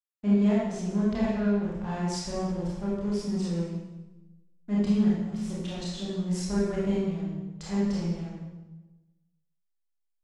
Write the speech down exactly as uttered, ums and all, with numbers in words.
And yet, as he looked at her with eyes filled with hopeless misery, a demon of suggestion whispered within him, tempting him.